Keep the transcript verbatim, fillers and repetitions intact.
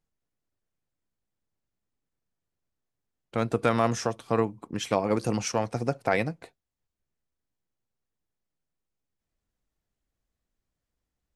طب انت بتعمل معاها مشروع تخرج، مش لو عجبتها المشروع ما تاخدك تعينك؟